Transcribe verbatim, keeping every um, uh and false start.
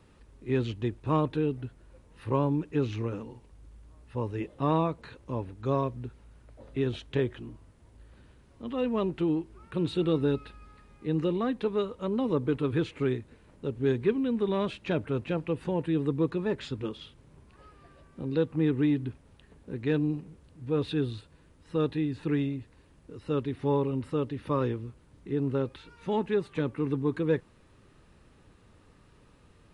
is departed from Israel, for the ark of God is taken. And I want to consider that in the light of a, another bit of history that we're given in the last chapter, chapter forty of the book of Exodus. And let me read again verses thirty-three, thirty-four, and thirty-five in that fortieth chapter of the book of Exodus.